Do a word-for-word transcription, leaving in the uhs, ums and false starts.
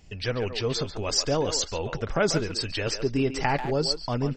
General Joseph Guastella spoke, the president suggested the attack was unintentional.